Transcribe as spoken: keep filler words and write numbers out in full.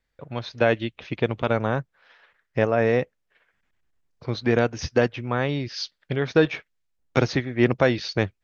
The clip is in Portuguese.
uma cidade que fica no Paraná. Ela é considerada a cidade mais, melhor cidade para se viver no país, né?